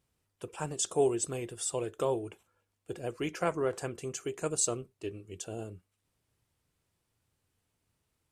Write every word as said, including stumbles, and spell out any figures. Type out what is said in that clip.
The planet's core is made of solid gold, but every traveler attempting to recover some didn't return.